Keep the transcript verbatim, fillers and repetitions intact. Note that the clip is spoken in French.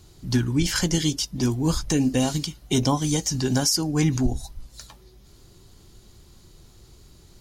de Louis-Frédéric de Wurtemberg et d'Henriette de Nassau-Weilbourg.